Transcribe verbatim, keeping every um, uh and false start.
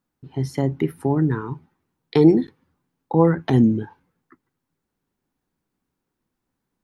has said before now, N or M?